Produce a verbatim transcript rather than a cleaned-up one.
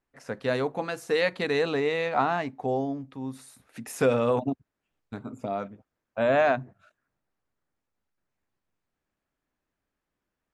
que aí eu comecei a querer ler, ai, contos, ficção, sabe? É,